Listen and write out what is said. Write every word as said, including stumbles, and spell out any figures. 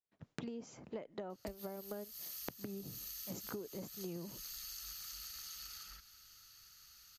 Please let the environment be as good as new.